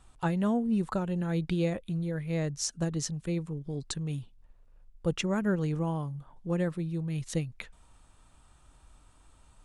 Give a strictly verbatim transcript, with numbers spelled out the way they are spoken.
I know you've got an idea in your heads that isn't favorable to me, but you're utterly wrong, whatever you may think.